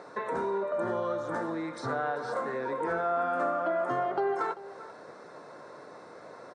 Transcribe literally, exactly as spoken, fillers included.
του κόσμου η ξαστεριά.